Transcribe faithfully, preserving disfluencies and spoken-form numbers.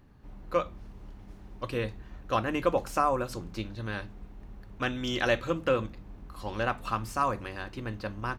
ก็โอเคก่อนหน้านี้ก็บอกเศร้าแล้วสมจริงใช่ไหมมันมีอะไรเพิ่มเติมของระดับความเศร้าอีกไหมฮะที่มันจะมาก